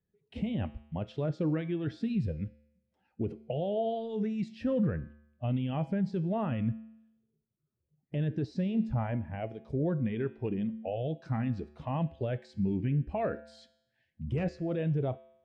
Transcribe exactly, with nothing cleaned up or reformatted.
camp, much less a regular season, with all these children on the offensive line, and at the same time have the coordinator put in all kinds of complex moving parts. Guess what ended up